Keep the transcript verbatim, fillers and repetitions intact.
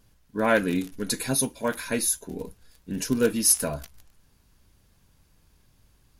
Riley went to Castle Park High School in Chula Vista.